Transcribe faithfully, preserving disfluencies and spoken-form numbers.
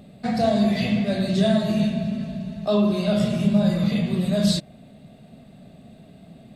حتى يحب لجاره أو لأخيه ما يحب لنفسه.